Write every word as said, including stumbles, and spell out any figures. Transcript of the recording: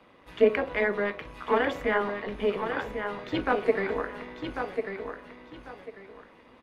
Jacob Ehrbrick, Connor Snell, and Peyton Run. Keep up the great work. Keep up the great work. Keep up the great work.